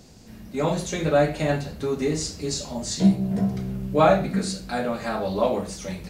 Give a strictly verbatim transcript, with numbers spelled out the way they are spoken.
The only string that I can't do this is on C. Why? Because I don't have a lower string.